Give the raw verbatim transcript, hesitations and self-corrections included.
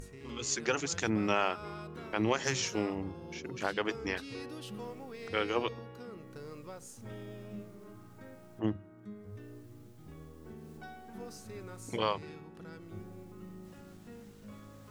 بس الجرافيكس كان كان وحش ومش مش عجبتني يعني. جرب... اه